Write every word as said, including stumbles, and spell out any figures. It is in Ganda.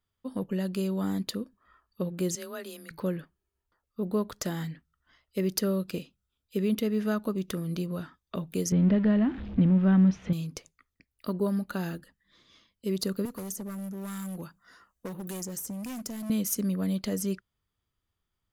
Okulaga ewantu okugeza ewali emikolo. Ogwokutaano ebitooke, ebintu ebivaako bitundibwa okugeza endagala ne muvaamu ssente. Ogw'omukaaga ebitooke bikozesebwa mu buwangwa okugeza singa entaana esimibwa n'etaziika